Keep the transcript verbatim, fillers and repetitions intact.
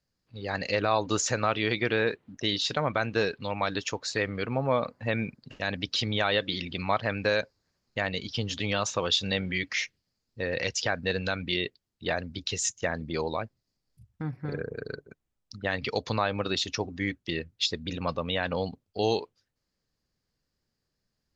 Yani ele aldığı senaryoya göre değişir ama ben de normalde çok sevmiyorum ama hem yani bir kimyaya bir ilgim var hem de yani İkinci Dünya Savaşı'nın en büyük e, etkenlerinden bir yani bir kesit yani bir olay. Hı E, hı. Yani ki Oppenheimer da işte çok büyük bir işte bilim adamı yani o, o